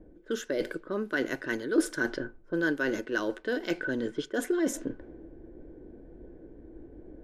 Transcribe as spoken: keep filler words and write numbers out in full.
Zu spät gekommen, weil er keine Lust hatte, sondern weil er glaubte, er könne sich das leisten.